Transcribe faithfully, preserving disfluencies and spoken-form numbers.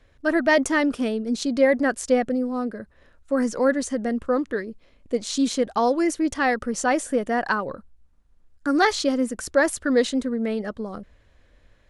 But her bedtime came, and she dared not stay up any longer, for his orders had been peremptory, that she should always retire precisely at that hour, unless she had his express permission to remain up long.